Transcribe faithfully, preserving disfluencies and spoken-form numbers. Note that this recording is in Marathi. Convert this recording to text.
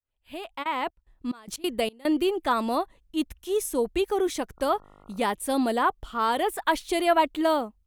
हे ॲप माझी दैनंदिन कामं इतकी सोपी करू शकतं याचं मला फारच आश्चर्य वाटलं.